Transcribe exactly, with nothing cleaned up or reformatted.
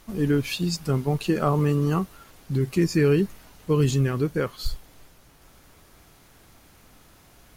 est le fils d'un banquier arménien de Kayseri, originaire de Perse.